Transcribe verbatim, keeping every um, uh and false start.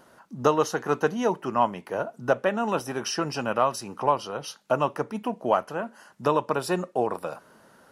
De la Secretaria Autonòmica depenen les direccions generals incloses en el capítol quatre de la present Orde.